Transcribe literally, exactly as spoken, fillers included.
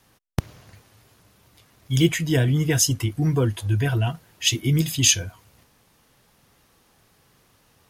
Il étudia à l'université Humboldt de Berlin chez Emil Fischer.